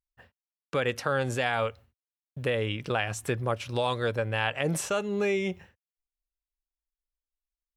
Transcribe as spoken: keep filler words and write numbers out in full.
but it turns out they lasted much longer than that. And suddenly